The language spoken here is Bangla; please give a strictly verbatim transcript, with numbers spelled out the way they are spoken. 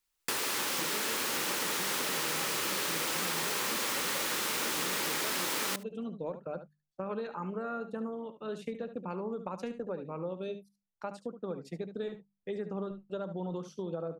আমাদের জন্য দরকার, তাহলে আমরা যেন আহ, সেইটাকে ভালোভাবে বাঁচাইতে পারি, ভালোভাবে কাজ করতে পারি। সেক্ষেত্রে এই যে ধরো যারা বনদস্যু, যারা